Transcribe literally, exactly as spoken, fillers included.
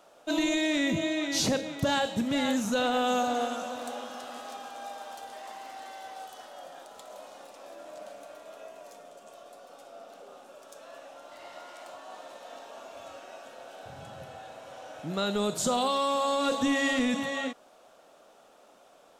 شدد میزد منو تا دید